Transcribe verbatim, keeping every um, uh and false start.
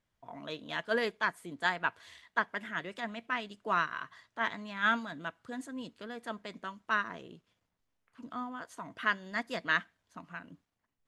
ของอะไรอย่างเงี้ยก็เลยตัดสินใจแบบตัดปัญหาด้วยกันไม่ไปดีกว่าแต่อันเนี้ยเหมือนแบบเพื่อนสนิทก็เลยจำเป็นต้องไปคุณอ้อว่าสองพันน่าเกลียดไหมสองพัน